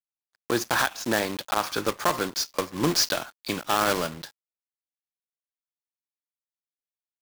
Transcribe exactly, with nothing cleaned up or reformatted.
was perhaps named after the province of Munster in Ireland.